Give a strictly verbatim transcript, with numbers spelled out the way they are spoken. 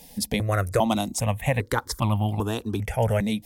It's been one of dominance, and I've had a guts full of all of that and been told I need